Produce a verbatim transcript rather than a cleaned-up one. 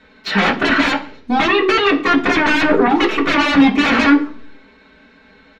छात्रः लण्डन् इत्यत्र माम् उल्लिखितवान् इति अहम्